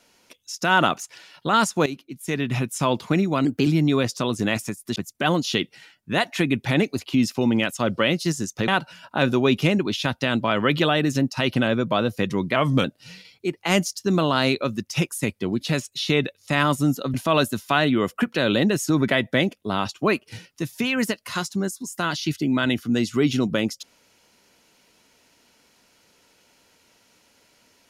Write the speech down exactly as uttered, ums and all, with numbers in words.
Startups. Last week, it said it had sold twenty-one billion US dollars in assets to its balance sheet. That triggered panic with queues forming outside branches as people out. Over the weekend, it was shut down by regulators and taken over by the federal government. It adds to the melee of the tech sector, which has shed thousands of follows the failure of crypto lender Silvergate Bank last week. The fear is that customers will start shifting money from these regional banks to